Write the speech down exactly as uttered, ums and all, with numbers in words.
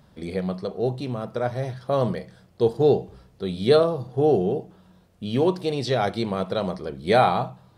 है, मतलब ओ की मात्रा है ह में, तो हो, तो य हो योद के नीचे आ की मात्रा मतलब या,